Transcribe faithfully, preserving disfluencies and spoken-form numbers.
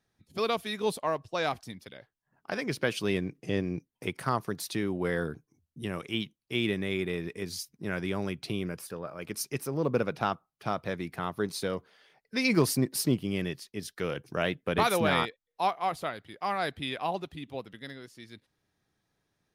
Philadelphia Eagles are a playoff team today. I think especially in, in a conference too, where, you know, eight, eight and eight is, is, you know, the only team that's still like, it's, it's a little bit of a top, top heavy conference. So the Eagles sne- sneaking in, it's, it's good. Right. But by it's the way, not... our, our, sorry, R I P, all the people at the beginning of the season,